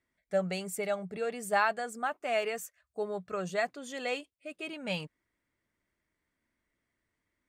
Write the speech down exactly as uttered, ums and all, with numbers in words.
Também serão priorizadas matérias como projetos de lei, requerimentos